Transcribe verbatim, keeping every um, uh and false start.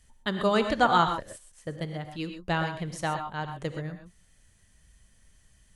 I'm going to the office, said the nephew, bowing himself out of the room.